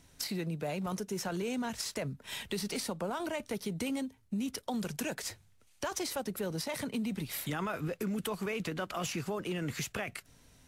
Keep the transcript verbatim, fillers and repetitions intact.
er niet bij, want het is alleen maar stem. Dus het is zo belangrijk dat je dingen niet onderdrukt. Dat is wat ik wilde zeggen in die brief. Ja, maar u moet toch weten dat als je gewoon in een gesprek